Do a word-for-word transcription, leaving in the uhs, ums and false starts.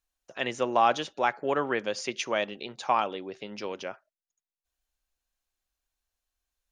and is the largest blackwater river situated entirely within Georgia.